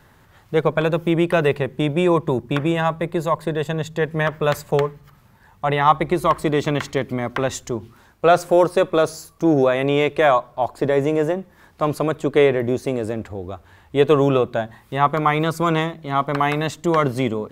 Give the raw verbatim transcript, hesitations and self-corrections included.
देखो पहले तो Pb का देखें, P B O two, Pb यहाँ पे किस ऑक्सीडेशन स्टेट में है, प्लस फोर, और यहाँ पे किस ऑक्सीडेशन स्टेट में है, प्लस टू। प्लस फोर से प्लस टू हुआ, यानी ये क्या ऑक्सीडाइजिंग एजेंट, तो हम समझ चुके हैं ये रिड्यूसिंग एजेंट होगा। ये तो रूल होता है। यहाँ पे माइनस वन है, यहाँ पे माइनस टू और जीरो,